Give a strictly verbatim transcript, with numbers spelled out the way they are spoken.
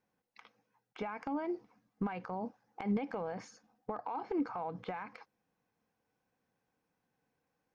Jacqueline, Michael, and Nicholas were often called Jack.